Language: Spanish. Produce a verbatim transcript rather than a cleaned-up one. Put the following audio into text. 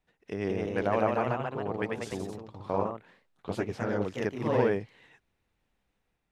eh, me lavo las manos como por veinte segundos con jabón, cosa que salga cualquier tipo de,